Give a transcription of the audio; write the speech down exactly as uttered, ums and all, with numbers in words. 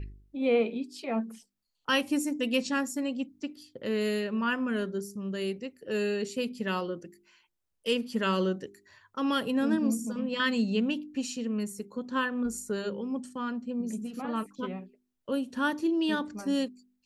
Ye, iç, yat. Ay kesinlikle geçen sene gittik, e, Marmara Adası'ndaydık. E, şey kiraladık, ev kiraladık, ama Hı inanır hı mısın, hı. yani yemek pişirmesi, kotarması, o mutfağın temizliği falan, Bitmez ta- ki. Ay tatil mi Bitmez. yaptık,